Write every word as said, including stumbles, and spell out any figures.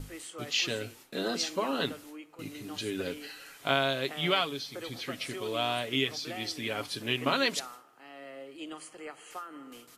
which uh, yeah, that's fine. You can do that. Uh, you are listening to three Triple R. Yes, it is the afternoon. My name's